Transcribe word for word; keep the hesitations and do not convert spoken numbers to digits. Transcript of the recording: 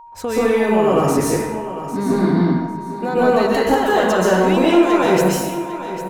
そういうものなんですよ。うんうん、なので例えばじゃあウイングメン